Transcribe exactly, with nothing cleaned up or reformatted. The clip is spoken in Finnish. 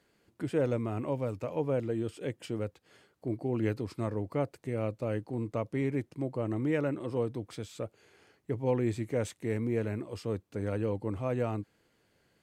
kyselemään ovelta ovelle, jos eksyvät, kun kuljetusnaru katkeaa tai kuntapiirit mukana mielenosoituksessa ja poliisi käskee mielenosoittajajoukon hajaan.